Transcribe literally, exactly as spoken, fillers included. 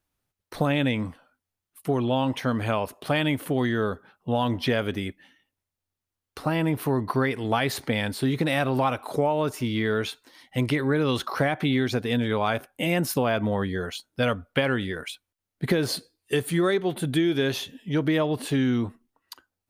planning for long-term health, planning for your longevity, planning for a great lifespan so you can add a lot of quality years and get rid of those crappy years at the end of your life and still add more years that are better years. Because if you're able to do this, you'll be able to